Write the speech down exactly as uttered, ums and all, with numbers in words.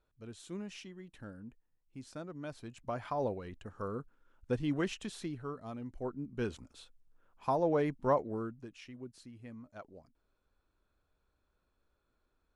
But as soon as she returned, he sent a message by Holloway to her that he wished to see her on important business. Holloway brought word that she would see him at once.